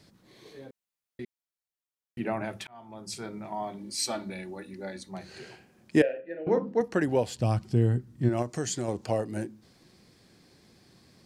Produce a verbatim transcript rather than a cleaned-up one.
If you don't have Tomlinson on Sunday, what you guys might do? Yeah, you know, we're we're pretty well stocked there. You know, our personnel department